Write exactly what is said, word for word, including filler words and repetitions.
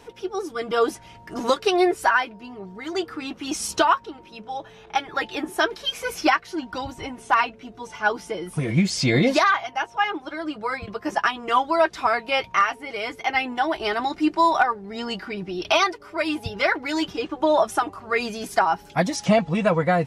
people's windows, looking inside, being really creepy, stalking people, and like in some cases he actually goes inside people's houses. Wait, are you serious? Yeah, and that's why I'm literally worried, because I know we're a target as it is, and I know animal people are really creepy and crazy. They're really capable of some crazy stuff. I just can't believe that we're gonna